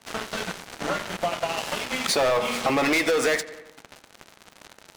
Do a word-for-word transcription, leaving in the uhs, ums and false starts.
So I'm going to need those extra